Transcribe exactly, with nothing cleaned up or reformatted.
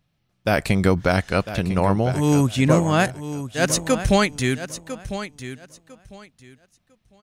that can go back up that to normal. Back Ooh, up you know what? Ooh, That's a good point, dude. That's a good point, dude. That's a good point, dude. That's a good point.